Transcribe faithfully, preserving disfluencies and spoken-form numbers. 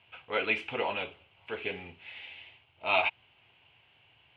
or at least put it on a frickin' uh,